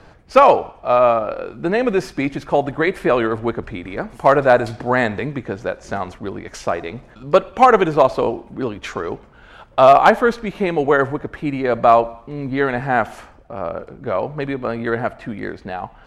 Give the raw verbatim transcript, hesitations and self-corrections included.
So, uh, the name of this speech is called The Great Failure of Wikipedia. Part of that is branding, because that sounds really exciting. But part of it is also really true. Uh, I first became aware of Wikipedia about a year and a half uh, ago, maybe about a year and a half, two years now.